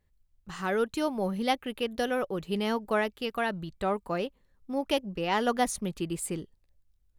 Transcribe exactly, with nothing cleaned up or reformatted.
ভাৰতীয় মহিলা ক্ৰিকেট দলৰ অধিনায়কগৰাকীয়ে কৰা বিতৰ্কই মোক এক বেয়া লগা স্মৃতি দিছিল।